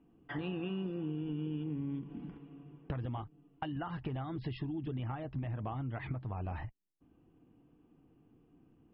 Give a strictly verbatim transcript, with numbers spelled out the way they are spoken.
तर्जमा, अल्लाह के नाम से शुरू जो निहायत मेहरबान रहमत वाला है।